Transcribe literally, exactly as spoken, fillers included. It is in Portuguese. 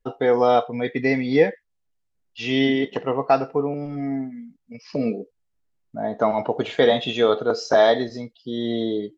pela, por uma epidemia de, que é provocada por um, um fungo, né? Então é um pouco diferente de outras séries em que